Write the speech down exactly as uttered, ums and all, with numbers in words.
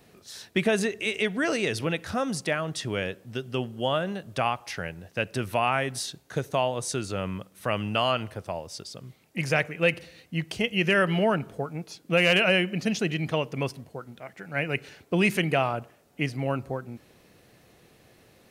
Because it, it really is. When it comes down to it, the, the one doctrine that divides Catholicism from non-Catholicism. Exactly. Like, you can't, you, there are more important, like, I, I intentionally didn't call it the most important doctrine, right? Like, belief in God is more important